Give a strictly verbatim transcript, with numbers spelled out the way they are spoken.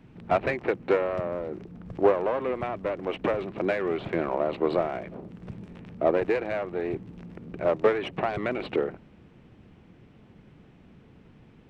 I think that, uh, well, Lord Louis Mountbatten was present for Nehru's funeral, as was I. Uh, they did have the uh, British Prime Minister